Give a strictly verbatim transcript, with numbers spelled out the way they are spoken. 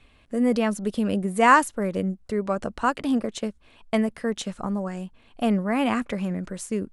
Then the damsel became exasperated and threw both the pocket handkerchief and the kerchief on the way, and ran after him in pursuit.